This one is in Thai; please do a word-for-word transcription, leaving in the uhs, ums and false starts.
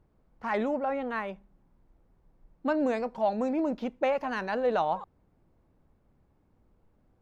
ถ่ายรูปแล้วยังไงมันเหมือนกับของมึงที่มึงคิดเป๊ะขนาดนั้นเลยเหรอ